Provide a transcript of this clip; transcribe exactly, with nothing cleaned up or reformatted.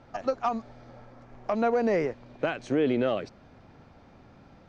Look, I'm, I'm nowhere near you. That's really nice.